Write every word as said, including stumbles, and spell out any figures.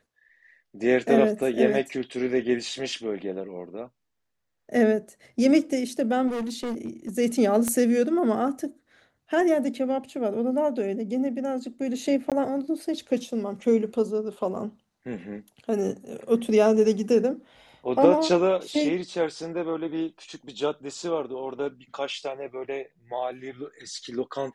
Diğer tarafta Evet, yemek evet. kültürü de gelişmiş bölgeler orada. Evet. Yemek de işte ben böyle şey zeytinyağlı seviyorum ama artık her yerde kebapçı var. Oralar da öyle. Gene birazcık böyle şey falan olursa hiç kaçınmam. Köylü pazarı falan. Hı hı. Hani e, o tür yerlere giderim. O Ama Datça'da şehir şey içerisinde böyle bir küçük bir caddesi vardı. Orada birkaç tane böyle mahalli lo- eski lokanta